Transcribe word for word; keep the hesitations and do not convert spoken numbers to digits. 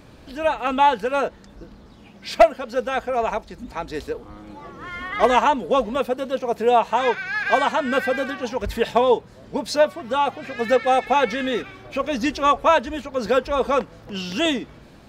زرا أمال زرا شر خبز داخل الله حبتي تنتحمسيس الله هم وق ما فدد شو قترا حاو الله هم ما فدد شو قت في حاو وبسف داخل شو قصد قا قاجمي شو قصدي شو قاجمي شو قصد قا خم جي